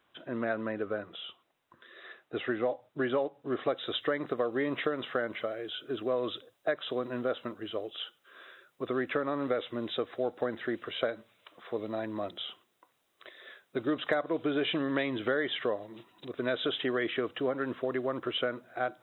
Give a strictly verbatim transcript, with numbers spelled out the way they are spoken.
and man-made events. This result, result reflects the strength of our reinsurance franchise as well as excellent investment results, with a return on investments of four point three percent for the nine months. The group's capital position remains very strong, with an S S T ratio of two hundred forty-one percent at